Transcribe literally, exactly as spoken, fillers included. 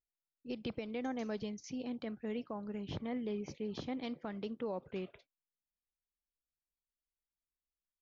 It depended on emergency and temporary congressional legislation and funding to operate.